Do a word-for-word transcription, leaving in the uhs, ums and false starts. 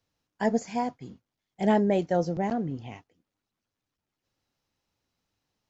I was happy, and I made those around me happy.